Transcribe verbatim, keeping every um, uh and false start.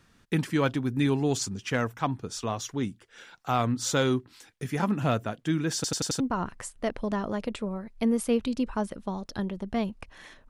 interview I did with Neil Lawson, the chair of Compass, last week. Um, so if you haven't heard that, do listen. Box that pulled out like a drawer in the safety deposit vault under the bank.